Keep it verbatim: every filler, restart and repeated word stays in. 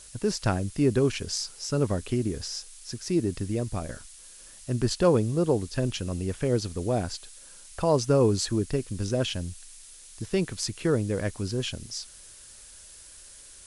At this time Theodosius, son of Arcadius, succeeded to the empire, and bestowing little attention on the affairs of the West, caused those who had taken possession to think of securing their acquisitions.